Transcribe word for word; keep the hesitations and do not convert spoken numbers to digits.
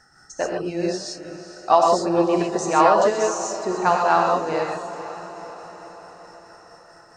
that we use. Also, we will need a physiologist to help out with